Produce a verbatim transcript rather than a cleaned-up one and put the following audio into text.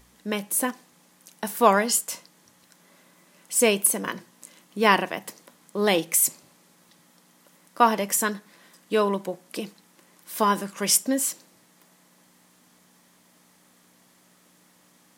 Metsä, a forest. Seitsemän, järvet, lakes. Kahdeksan, joulupukki, Father Christmas.